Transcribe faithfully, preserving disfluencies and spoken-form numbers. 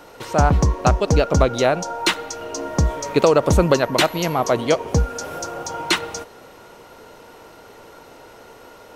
Susah, takut gak kebagian. Kita udah pesen banyak banget nih sama Pak Gio.